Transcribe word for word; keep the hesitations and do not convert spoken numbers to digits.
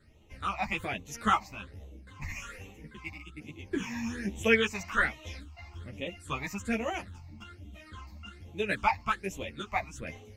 Oh, okay, fine. Just crouch then. Sluggo says crouch. Okay, Sluggo says turn around. No, no, back, back this way. Look back this way.